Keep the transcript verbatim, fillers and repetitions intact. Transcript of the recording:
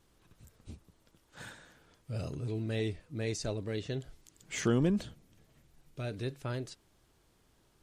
Well, a little May May celebration. Shroomin'? But I did find